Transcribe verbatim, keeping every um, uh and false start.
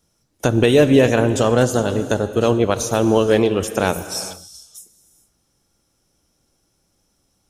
També hi havia grans obres de la literatura universal molt ben il·lustrades.